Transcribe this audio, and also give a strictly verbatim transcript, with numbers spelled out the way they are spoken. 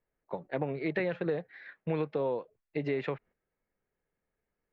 কম, এবং এটাই আসলে মূলত এই যে এইসব